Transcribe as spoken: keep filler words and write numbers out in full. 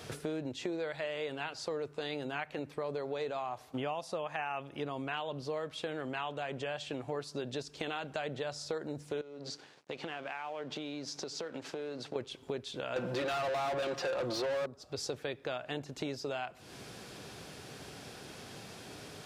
food and chew their hay and that sort of thing, and that can throw their weight off. You also have, you know, malabsorption or maldigestion, horses that just cannot digest certain foods. They can have allergies to certain foods which, which uh, do not allow them to absorb specific uh, entities of that.